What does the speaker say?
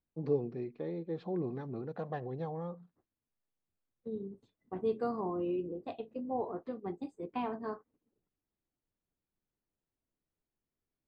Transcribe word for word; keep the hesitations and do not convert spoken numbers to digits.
Thông thường thì cái cái số lượng nam nữ nó cân bằng với nhau đó. Ừ. Vậy thì cơ hội để cho em cái mô ở trường mình chắc sẽ cao hơn.